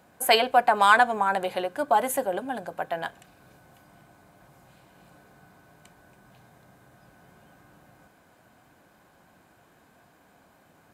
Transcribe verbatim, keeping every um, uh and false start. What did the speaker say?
செயல்பட்ட மாணவ மாணவிகளுக்கு பரிசுகளும் வழங்கப்பட்டன.